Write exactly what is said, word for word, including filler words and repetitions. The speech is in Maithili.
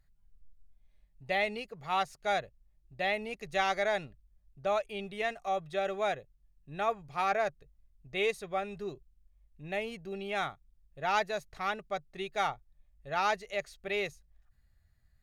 दैनिक भास्कर, दैनिक जागरण, द इन्डियन ऑब्जर्वर, नवभारत, देशबन्धु, नइ दुनिया, राजस्थान पत्रिका, राज एक्सप्रेस